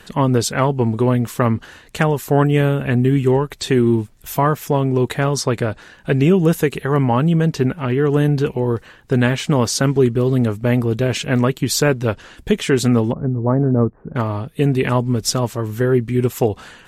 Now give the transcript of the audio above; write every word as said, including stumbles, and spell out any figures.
on this album, going from California and New York to far-flung locales like a, a Neolithic-era monument in Ireland or the National Assembly building of Bangladesh. And like you said, the pictures in the in the liner notes uh, in the album itself are very beautiful.